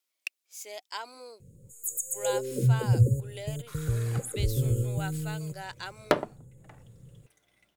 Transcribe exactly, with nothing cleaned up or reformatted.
Se amu kulafa kuleri besunzu wafanga amu